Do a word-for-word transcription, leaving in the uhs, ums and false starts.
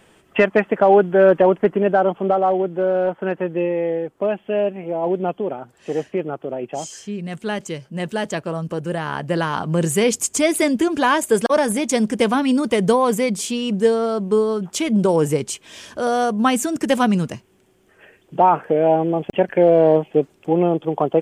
Cert este că aud, te aud pe tine, dar în fundal aud sunete de păsări, aud natura și respir natura aici. Și ne place, ne place acolo în pădurea de la Mărzești. Ce se întâmplă astăzi, la ora zece, în câteva minute, douăzeci și... De, ce douăzeci? Mai sunt câteva minute. Da, am să încerc să pun într-un context